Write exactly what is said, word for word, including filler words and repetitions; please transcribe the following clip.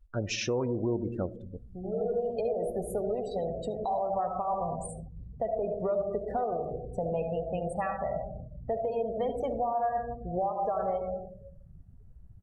I'm sure you will be comfortable. Literally is the solution to all of our problems. That they broke the code to making things happen. That they invented water, walked on it,